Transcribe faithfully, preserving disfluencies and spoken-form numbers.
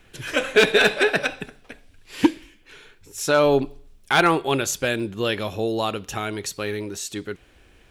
So I don't want to spend like a whole lot of time explaining the stupid